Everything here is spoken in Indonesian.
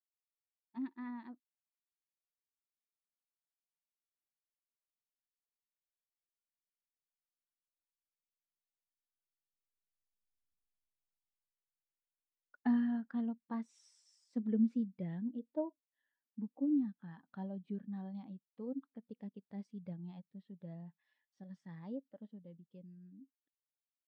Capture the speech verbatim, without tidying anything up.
Heeh. Eee, kalau pas sebelum sidang itu bukunya, Kak. Kalau jurnalnya itu ketika kita sidangnya itu sudah selesai, terus udah bikin